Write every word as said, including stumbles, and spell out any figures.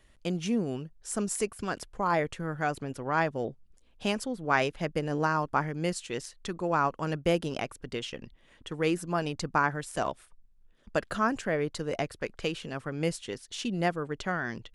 In June, some six months prior to her husband's arrival, Hansel's wife had been allowed by her mistress to go out on a begging expedition to raise money to buy herself. But contrary to the expectation of her mistress, she never returned.